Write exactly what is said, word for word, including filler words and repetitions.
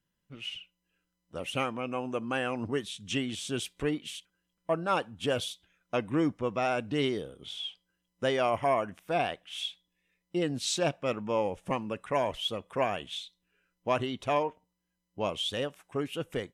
The Sermon on the Mount which Jesus preached are not just a group of ideas. They are hard facts, inseparable from the cross of Christ. What he taught was self-crucifixion.